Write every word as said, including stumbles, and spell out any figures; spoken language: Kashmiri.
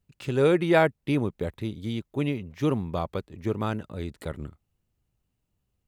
کھلٲڑۍ یا ٹیمہِ پٮ۪ٹھ یِیہِ کُنہِ جرم باپتھ جُرمانہٕ عائد کرنہٕ۔